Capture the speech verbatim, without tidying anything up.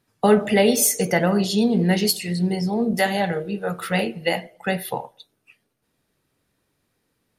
Hall Place est à l'origine une majestueuse maison derrière le River Cray vers Crayford.